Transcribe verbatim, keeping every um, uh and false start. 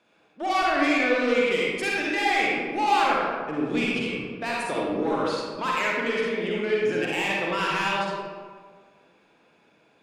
Water heater leaking! To the name! Water! And leaking. That's the worst. My air conditioning unit is in the attic of my house.